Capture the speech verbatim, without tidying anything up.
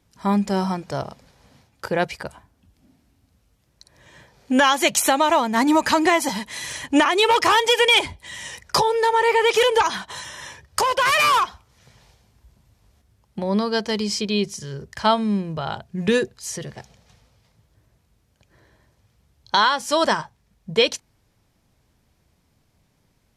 ハンターハンター、クラピカ。なぜ貴様らは何も考えず、何も感じずに、こんな真似ができるんだ！答えろ！物語シリーズ、カンバルするが。ああ、そうだ！でき